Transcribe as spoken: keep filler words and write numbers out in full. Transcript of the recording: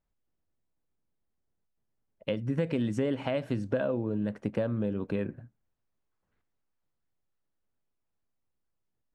اديتك اللي زي الحافز بقى وانك تكمل وكده.